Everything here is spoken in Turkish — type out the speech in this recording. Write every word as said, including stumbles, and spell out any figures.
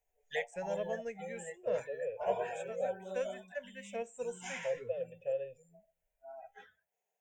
Sen arabanla gidiyorsun da abi şarj, şarj edeceğim bir de şarj sırası bekliyor. Bir tane